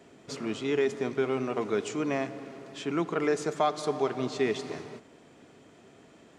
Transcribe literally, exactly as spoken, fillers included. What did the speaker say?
Slujirea este în primul rând rugăciune și lucrurile se fac sobornicește.